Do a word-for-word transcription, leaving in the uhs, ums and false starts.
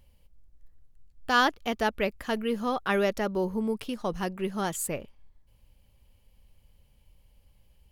তাত এটা প্ৰেক্ষাগৃহ আৰু এটা বহুমুখী সভাগৃহ আছে।